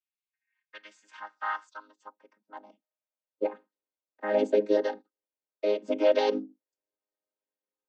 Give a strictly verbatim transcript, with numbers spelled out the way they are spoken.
But this is how fast on the topic of money. Yeah, that is a good one. It's a good one.